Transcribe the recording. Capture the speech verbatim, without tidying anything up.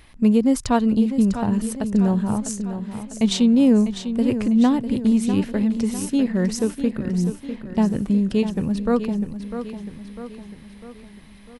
McGinnis taught an evening class at the Mill House, and she knew that it could not be easy for him to see her so frequently now that the engagement was broken.